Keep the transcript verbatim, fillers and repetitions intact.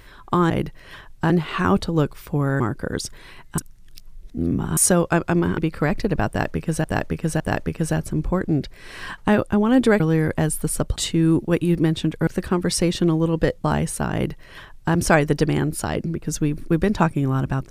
on on how to look for markers. Um, so I, I'm going to be corrected about that because of that because of that because that's important. I, I want to direct earlier as the supply to what you mentioned earlier, the conversation a little bit supply side. I'm sorry, the demand side, because we've we've been talking a lot about